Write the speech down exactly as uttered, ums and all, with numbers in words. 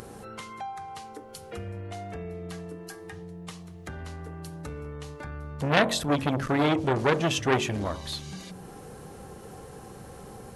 Next, we can create the registration marks.